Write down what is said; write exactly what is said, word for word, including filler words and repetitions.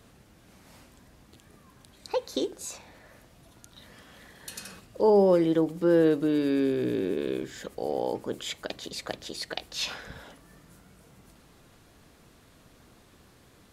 Hi, kids. Oh, little babies. Oh, good scratchy, scratchy, scratch.